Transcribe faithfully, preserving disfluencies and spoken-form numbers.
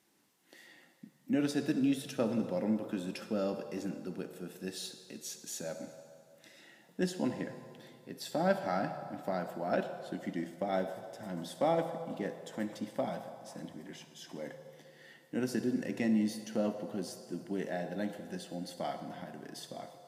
Notice I didn't use the twelve on the bottom because the twelve isn't the width of this, it's seven. This one here, it's five high and five wide, so if you do five times five, you get twenty-five centimeters squared. Notice I didn't again use twelve because the, uh, the length of this one's five and the height of it is five.